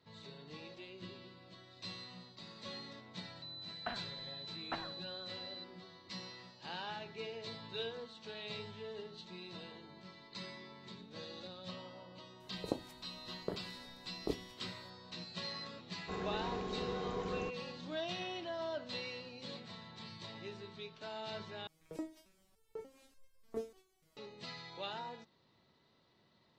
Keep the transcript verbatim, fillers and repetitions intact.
sunny days. As you've gone, I get the strangest feeling you belong. Why you always rain on me? Is it because I... Why